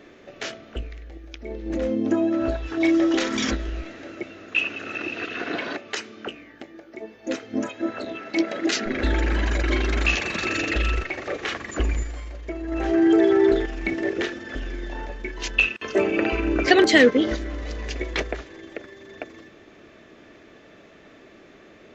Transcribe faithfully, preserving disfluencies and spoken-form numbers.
Come on, Toby.